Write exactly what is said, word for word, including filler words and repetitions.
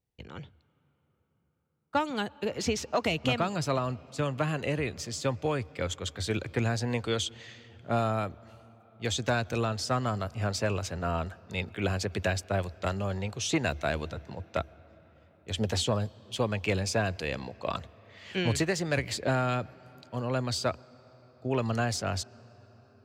on. Kanga, siis okei. Okay, kem... no Kangasala on, se on vähän eri, siis se on poikkeus, koska sillä, kyllähän se niin kuin jos, äh, jos sitä ajatellaan sanana ihan sellaisenaan, niin kyllähän se pitäisi taivuttaa noin niin kuin sinä taivutat, mutta jos me tässä suomen, suomen kielen sääntöjen mukaan. Mm. Mutta sitten esimerkiksi äh, on olemassa kuulemma näissä